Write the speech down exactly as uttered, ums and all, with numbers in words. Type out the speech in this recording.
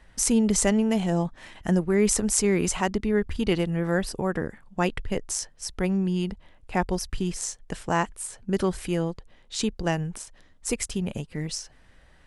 seen descending the hill, and the wearisome series had to be repeated in reverse order: White Pits, Spring Mead, Capel's Piece, The Flats, Middlefield, Sheeplands, sixteen acres.